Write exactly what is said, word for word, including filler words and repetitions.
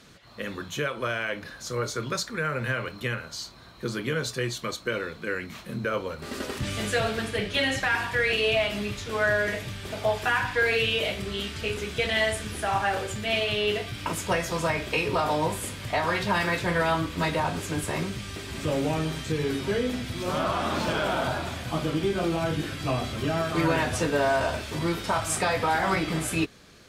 and we're jet lagged. So I said, let's go down and have a Guinness, because the Guinness tastes much better there in, in Dublin. And so we went to the Guinness factory and we toured the whole factory and we tasted Guinness and saw how it was made. This place was like eight levels. Every time I turned around, my dad was missing. So one, two, three. We went up to the rooftop sky bar where you can see